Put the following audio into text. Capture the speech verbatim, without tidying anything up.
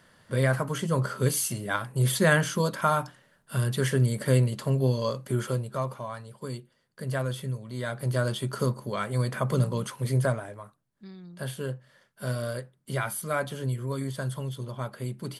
对呀，它不是一种可喜呀。你虽然说它，呃，就是你可以，你通过，比如说你高考啊，你会更加的去努力啊，更加的去刻苦啊，因为它不能够重新再来嘛。嗯。但是，呃，雅思啊，就是你如果预算充足的话，可以不停